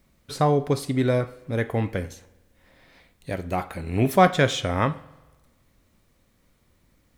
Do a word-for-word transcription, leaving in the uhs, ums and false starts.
sau o posibilă recompensă. Iar dacă nu faci așa,